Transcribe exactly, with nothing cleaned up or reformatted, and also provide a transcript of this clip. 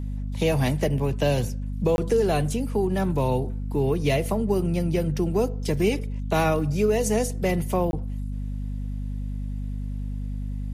Theo hãng tin Reuters, Bộ Tư lệnh Chiến khu Nam Bộ của Giải phóng quân Nhân dân Trung Quốc cho biết tàu u ét ét Benfold